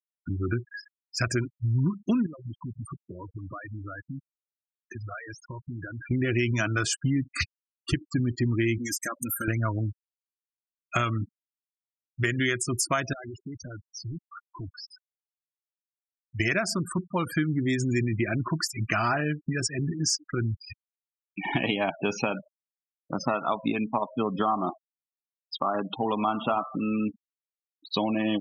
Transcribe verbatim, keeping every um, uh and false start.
würde. Es hatte einen unglaublich guten Football von beiden Seiten. Es war erst trocken, dann fing der Regen an, das Spiel kippte mit dem Regen, es gab eine Verlängerung. Ähm, wenn du jetzt so zwei Tage später zurückguckst, wäre das so ein Footballfilm gewesen, den du dir anguckst, egal wie das Ende ist? Ja, das hat, das hat auf jeden Fall viel Drama. Zwei tolle Mannschaften, so eine